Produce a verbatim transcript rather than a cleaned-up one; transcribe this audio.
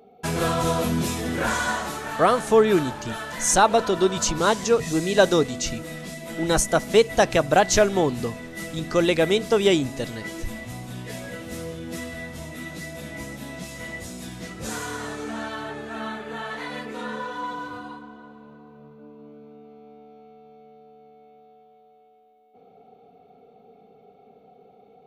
Run for Unity, sabato dodici maggio duemiladodici. Una staffetta che abbraccia il mondo, in collegamento via internet.